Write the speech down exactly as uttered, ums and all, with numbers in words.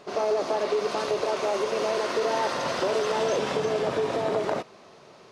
Para di depan detrás, ini lain kurang, baru lalu itu dia pintar.